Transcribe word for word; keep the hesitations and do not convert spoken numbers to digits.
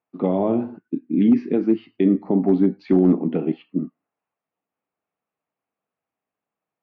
Gall ließ er sich in Komposition unterrichten.